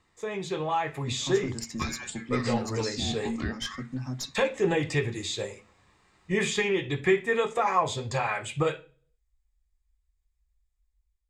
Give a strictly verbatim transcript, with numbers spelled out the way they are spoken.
Things in life we see, but don't really see. Take the nativity scene. You've seen it depicted a thousand times, but